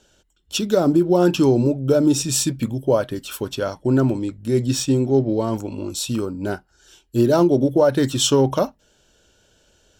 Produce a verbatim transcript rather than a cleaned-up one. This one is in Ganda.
Kigambibwa nti omugga Mississippi gukwata ekifo kyakuna mu migga egisinga obuwanvu mu nsi yonna, era ng'ogukwata ekisooka